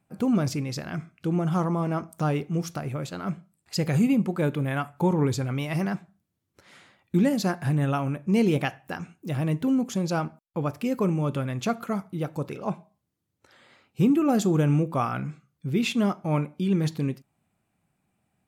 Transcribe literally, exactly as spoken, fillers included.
tummansinisenä, tummanharmaana tai mustaihoisena sekä hyvin pukeutuneena korullisena miehenä. Yleensä hänellä on neljä kättä ja hänen tunnuksensa ovat kiekon muotoinen chakra ja kotilo. Hindulaisuuden mukaan Vishnu on ilmestynyt